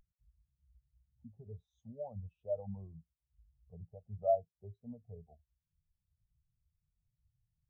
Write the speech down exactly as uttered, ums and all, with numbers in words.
He could have sworn the shadow moved, but he kept his eyes fixed on the table.